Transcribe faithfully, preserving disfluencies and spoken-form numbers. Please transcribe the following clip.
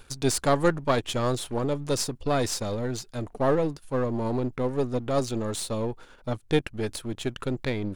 discovered by chance one of the supply sellers and quarrelled for a moment over the dozen or so of titbits which it contained.